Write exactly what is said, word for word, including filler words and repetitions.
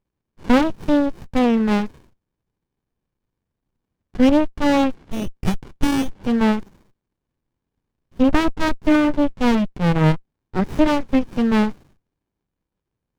配信しています。繰り返しお伝えします。柴田町議会からお知らせします。